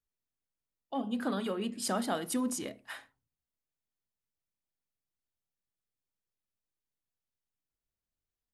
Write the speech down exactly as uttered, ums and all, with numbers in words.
哦，你可能有一小小的纠结。